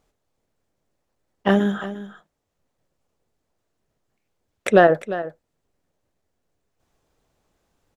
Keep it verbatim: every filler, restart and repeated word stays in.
Ah, claro, claro.